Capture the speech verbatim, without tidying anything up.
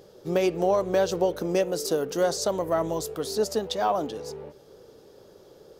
made more measurable commitments to address some of our most persistent challenges.